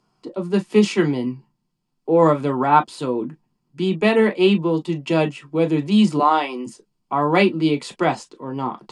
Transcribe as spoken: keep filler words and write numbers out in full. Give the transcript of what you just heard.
of the fisherman or of the rhapsode be better able to judge whether these lines are rightly expressed or not?